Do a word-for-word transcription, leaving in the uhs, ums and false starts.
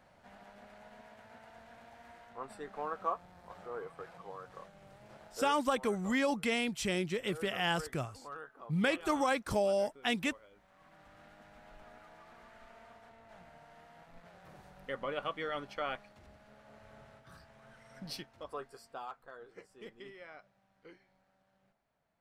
Want to see a corner cut? I'll show you a freaking corner cut. Sounds like a real game changer if you ask us. Make the right call and get... Here, buddy, I'll help you around the track. It's like the stock cars in Sydney. Yeah.